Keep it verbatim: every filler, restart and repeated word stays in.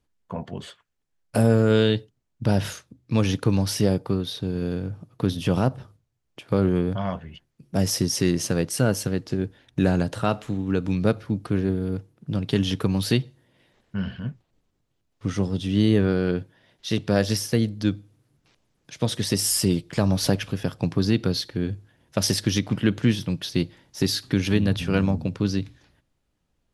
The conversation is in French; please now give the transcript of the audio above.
Qu'en penses? Euh, bah, f- moi j'ai commencé à cause, euh, à cause du rap. Tu vois, le, Ah oui. bah, c'est, c'est, ça va être ça, ça va être euh, la, la trap ou la boom bap ou que je- dans lequel j'ai commencé. Mhm. Aujourd'hui, euh, j'ai pas, j'essaye de. Je pense que c'est c'est clairement ça que je préfère composer parce que. Enfin, c'est ce que j'écoute le plus, donc c'est c'est ce que je vais naturellement Mhm. composer.